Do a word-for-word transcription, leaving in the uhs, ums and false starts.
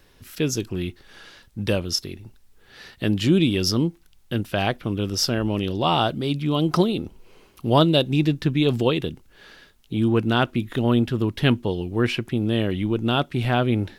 physically devastating. And Judaism, in fact, under the ceremonial law, it made you unclean, one that needed to be avoided. You would not be going to the temple, worshiping there. You would not be having